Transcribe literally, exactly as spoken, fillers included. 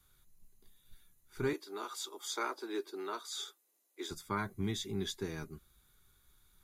Freedtenachts of saterdeitenachts is it faak mis yn de stêden.